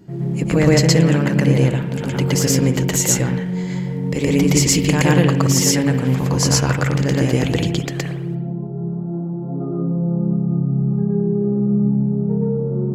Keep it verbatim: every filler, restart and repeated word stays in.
e puoi accendere una candela durante questa meditazione per intensificare la connessione con il fuoco sacro della Dea Brigitte.